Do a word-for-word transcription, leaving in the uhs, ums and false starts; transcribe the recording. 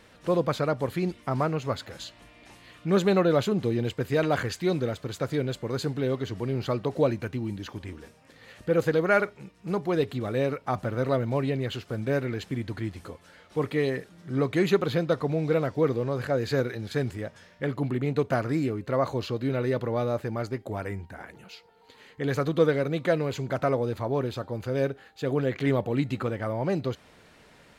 Todo pasará por fin a manos vascas. No es menor el asunto, y en especial la gestión de las prestaciones por desempleo, que supone un salto cualitativo indiscutible. Pero celebrar no puede equivaler a perder la memoria ni a suspender el espíritu crítico, porque lo que hoy se presenta como un gran acuerdo no deja de ser, en esencia, el cumplimiento tardío y trabajoso de una ley aprobada hace más de cuarenta años. El Estatuto de Gernika no es un catálogo de favores a conceder según el clima político de cada momento,